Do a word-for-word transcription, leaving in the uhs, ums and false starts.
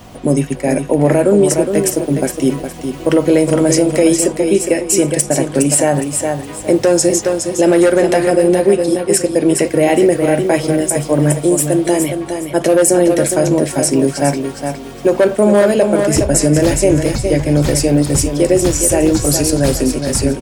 modificar o borrar un mismo texto compartido, por lo que la información que ahí se publica siempre estará actualizada. Entonces, la mayor ventaja de una wiki es que permite crear y mejorar páginas de forma instantánea, a través de una interfaz muy fácil de usar, lo cual promueve la participación de la gente, ya que en ocasiones ni siquiera es necesario un proceso de autenticación